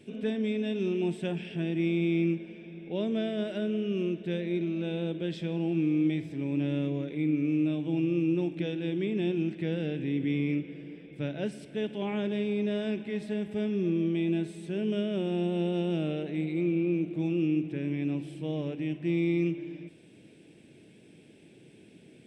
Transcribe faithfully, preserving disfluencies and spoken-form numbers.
من المسحرين وما أنت إلا بشر مثلنا وإن نظنك لمن الكاذبين فأسقط علينا كسفا من السماء إن كنت من الصادقين